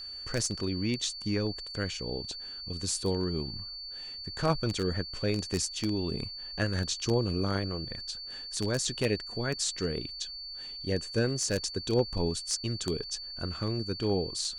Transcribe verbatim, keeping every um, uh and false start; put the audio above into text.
presently reached the oak threshold of the storeroom. The carpenter had planed this duly, and had drawn a line on it, so as to get it quite straight. He had then set the doorposts into it, and hung the doors.